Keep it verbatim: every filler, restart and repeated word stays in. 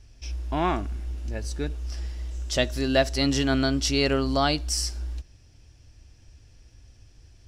on. That's good. Check the left engine annunciator light.